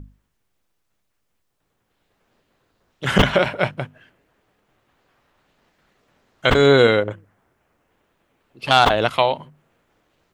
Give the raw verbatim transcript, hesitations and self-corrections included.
เออใช่แล้วเขา